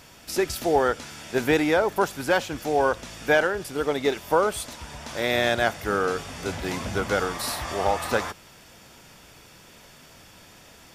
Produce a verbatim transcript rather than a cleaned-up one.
Six for the video. First possession for Veterans, so they're going to get it first. And after the, the, the Veterans, Warhawks take